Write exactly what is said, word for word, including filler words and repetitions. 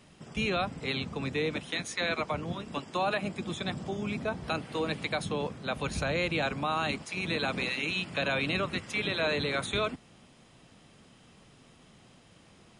Activa el Comité de Emergencia de Rapa Nui con todas las instituciones públicas, tanto en este caso la Fuerza Aérea, Armada de Chile, la P D I, Carabineros de Chile, la delegación.